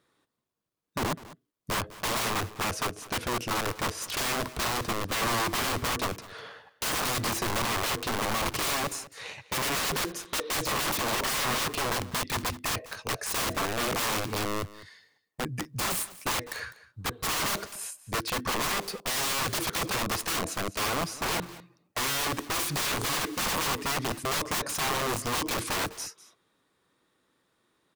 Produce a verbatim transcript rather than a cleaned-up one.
Yeah, yeah, so it's definitely like a strong point and very, very important. I this is when I'm working with my clients, and I know that as you mentioned, I'm also working with B two B tech, like cyber, and this, like, the products that you promote are difficult to understand sometimes, and if they're very innovative, it's not like someone is looking for it.